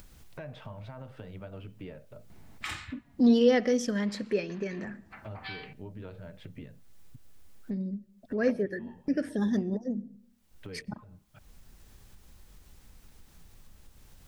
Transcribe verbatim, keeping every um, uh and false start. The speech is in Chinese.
但长沙的粉一般都是扁的。你也更喜欢吃扁一点的？啊，对，我比较喜欢吃扁。嗯，我也觉得那个粉很嫩。对，